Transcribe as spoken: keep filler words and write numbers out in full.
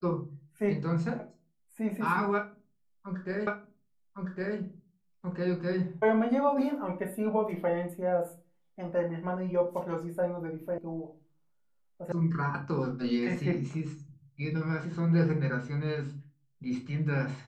tú. Sí, Entonces, sí, sí, ah, sí. bueno, ok, ok, ok, ok. Pero me llevo bien, aunque sí hubo diferencias entre mi hermano y yo por los diez años de diferencia que hubo. O sea, Un rato, oye, sí, sí, sí, sí, sí, nomás sí son de generaciones distintas.